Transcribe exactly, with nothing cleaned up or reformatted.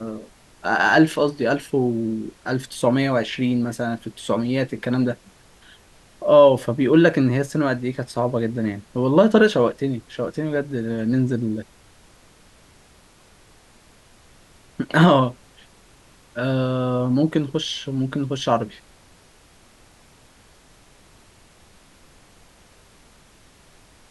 ألف قصدي ألف و ألف وتسعمية وعشرين مثلا في التسعميات الكلام ده. اه فبيقول لك ان هي السينما قد ايه كانت صعبه جدا يعني. والله طارق شوقتني شوقتني بجد ننزل. اه آه، ممكن نخش ممكن نخش عربي.